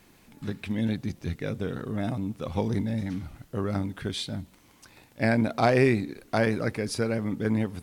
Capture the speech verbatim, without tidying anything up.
the community together around the holy name, around Krishna. And I, I, like I said, I haven't been here for